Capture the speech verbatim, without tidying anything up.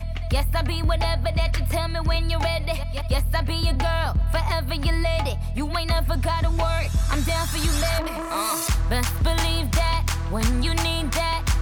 Yes, I'll be whatever that you tell me when you're ready. Yes, I'll be your girl, forever your lady. You ain't never gotta worry, I'm down for you, baby. uh, Best believe that when you need that,